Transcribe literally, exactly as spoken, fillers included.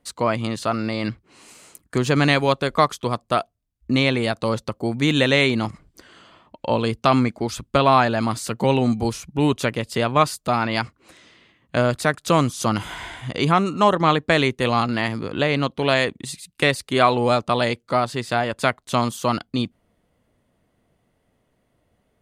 skoihinsa, niin kyllä se menee vuoteen kaksituhattaneljätoista, kun Ville Leino oli tammikuussa pelailemassa Columbus Blue Jacketsia vastaan ja Jack Johnson, ihan normaali pelitilanne. Leino tulee keskialueelta, leikkaa sisään ja Jack Johnson niin